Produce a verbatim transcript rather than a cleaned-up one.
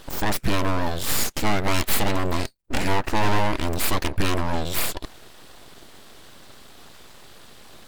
The first panel is Carrie White sitting on the, the hair curler, and the second panel is